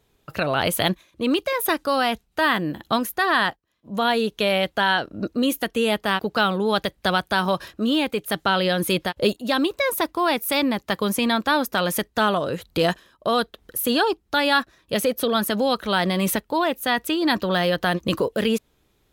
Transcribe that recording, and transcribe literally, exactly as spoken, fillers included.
vuokralaisen. Niin miten sä koet tämän? Onko tämä vaikeeta? Mistä tietää, kuka on luotettava taho? Mietit sä paljon sitä? Ja miten sä koet sen, että kun siinä on taustalla se taloyhtiö, oot sijoittaja ja sit sulla on se vuokralainen, niin sä koet sä, että siinä tulee jotain niin kuin riskiä?